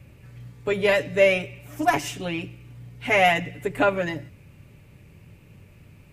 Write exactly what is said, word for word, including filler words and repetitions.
but yet they fleshly had the covenant